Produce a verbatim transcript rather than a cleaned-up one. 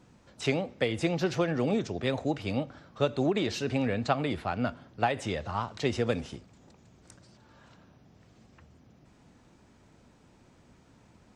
请北京之春荣誉主编胡平和独立时评人张丽凡呢来解答这些问题。